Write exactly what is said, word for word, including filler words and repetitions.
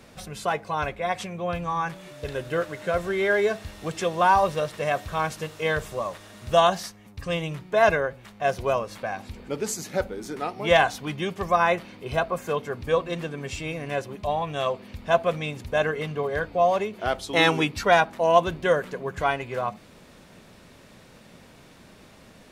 Some cyclonic action going on in the dirt recovery area, which allows us to have constant airflow, thus cleaning better as well as faster. Now this is HEPA, is it not, Mike? Yes, we do provide a HEPA filter built into the machine, and as we all know, HEPA means better indoor air quality. Absolutely. And we trap all the dirt that we're trying to get off.